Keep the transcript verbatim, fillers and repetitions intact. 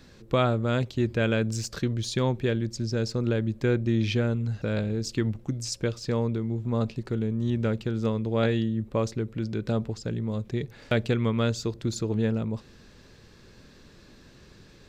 Pas avant qui est à la distribution puis à l'utilisation de l'habitat des jeunes. Euh, est-ce qu'il y a beaucoup de dispersion, de mouvements entre les colonies? Dans quels endroits ils passent le plus de temps pour s'alimenter? À quel moment surtout survient la mort?